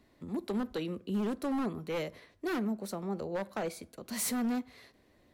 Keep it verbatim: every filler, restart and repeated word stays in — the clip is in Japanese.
もっともっと い, いると思うので、ねえ、まこさんまだお若いしって私はね、